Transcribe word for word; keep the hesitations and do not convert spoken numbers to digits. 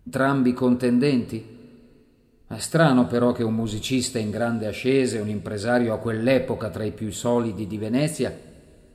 entrambi contendenti. È strano però che un musicista in grande ascesa e un impresario a quell'epoca tra i più solidi di Venezia